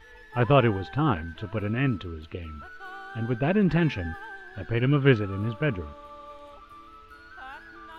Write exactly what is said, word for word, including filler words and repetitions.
I thought it was time to put an end to his game, and with that intention I paid him a visit in his bedroom.